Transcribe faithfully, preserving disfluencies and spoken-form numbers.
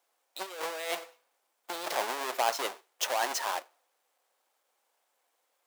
伊个话，第一桶你会发现传产